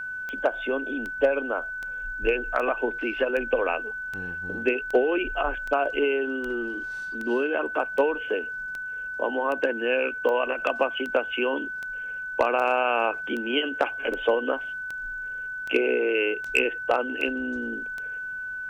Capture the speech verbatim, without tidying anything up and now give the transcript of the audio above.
citación interna de, a la justicia electoral. Uh-huh. De hoy hasta el nueve al catorce vamos a tener toda la capacitación para quinientas personas que están en